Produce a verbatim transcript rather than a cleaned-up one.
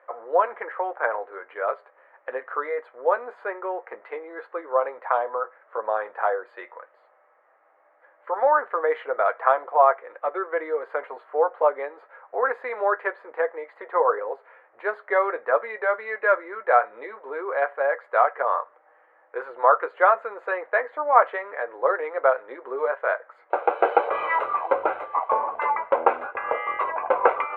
one control panel to adjust, and it creates one single continuously running timer for my entire sequence. For more information about Time Clock and other Video Essentials four plugins, or to see more tips and techniques tutorials, just go to w w w dot new blue f x dot com. This is Marcus Johnson saying thanks for watching and learning about New Blue F X.